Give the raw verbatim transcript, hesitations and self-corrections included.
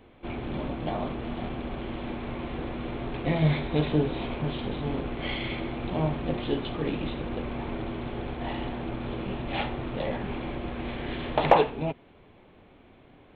No. Yeah, this is, this isn't, well, it's, it's pretty easy to put. There. Put one.